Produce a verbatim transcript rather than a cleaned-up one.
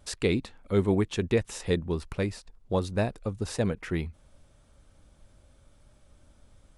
skate, over which a death's head was placed, was that of the cemetery.